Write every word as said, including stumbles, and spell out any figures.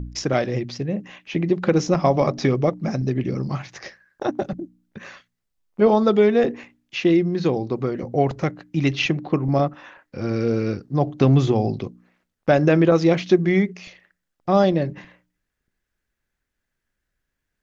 sırayla hepsini. Şimdi gidip karısına hava atıyor. Bak ben de biliyorum artık. Ve onunla böyle şeyimiz oldu. Böyle ortak iletişim kurma e, noktamız oldu. Benden biraz yaşça büyük. Aynen.